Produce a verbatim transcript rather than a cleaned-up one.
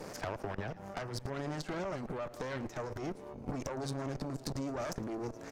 California. I was born in Israel and grew up there in Tel Aviv. We always wanted to move to the U S to be with